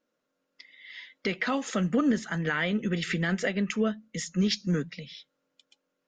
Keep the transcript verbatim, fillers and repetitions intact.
Der Kauf von Bundesanleihen über die Finanzagentur ist nicht möglich.